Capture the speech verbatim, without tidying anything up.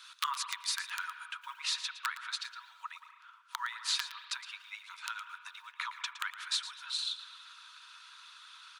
Ask him, said Herbert, when we sit at breakfast in the morning, for he had said on taking leave of Herbert that he would come to breakfast with us.